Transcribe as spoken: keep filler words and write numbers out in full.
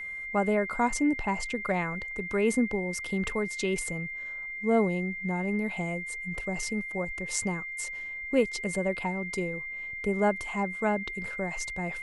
While they were crossing the pasture ground, the brazen bulls came towards Jason, lowing, nodding their heads, and thrusting forth their snouts, which, as other cattle do, they loved to have rubbed and caressed by a